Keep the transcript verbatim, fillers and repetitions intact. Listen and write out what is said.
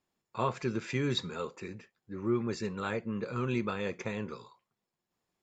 After the fuse melted, the room was enlightened only by a candle.